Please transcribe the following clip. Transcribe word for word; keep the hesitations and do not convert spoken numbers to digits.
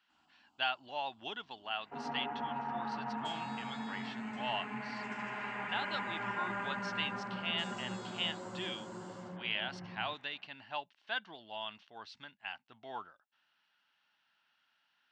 That law would have allowed the state to enforce its own immigration laws. Now that we've heard what states can and can't do, we ask how they can help federal law enforcement at the border.